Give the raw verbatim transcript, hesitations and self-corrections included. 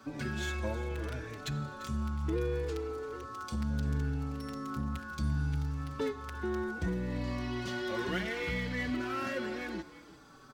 It's alright. A rainy night in